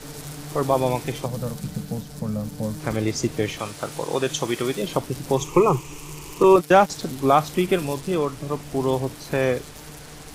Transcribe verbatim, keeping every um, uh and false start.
ওর বাবা মাকে সহ ধরো কিছু পোস্ট করলাম, ওর ফ্যামিলির সিচুয়েশন, তারপর ওদের ছবি টবি দিয়ে সব কিছু পোস্ট করলাম। তো জাস্ট লাস্ট উইকের মধ্যে ওর ধরো পুরো হচ্ছে